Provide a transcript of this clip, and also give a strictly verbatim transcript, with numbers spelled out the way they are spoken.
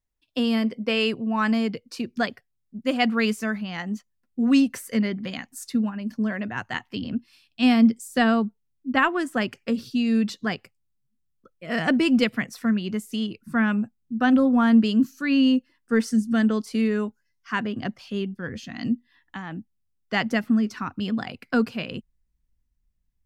and they wanted to, like, they had raised their hand weeks in advance to wanting to learn about that theme. And so that was like a huge, like a big difference for me to see from bundle one being free versus bundle two having a paid version. Um, that definitely taught me like, okay,